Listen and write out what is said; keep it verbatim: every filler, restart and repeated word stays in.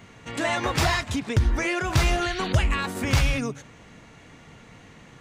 Glamour back, keep it real to real in the way I feel.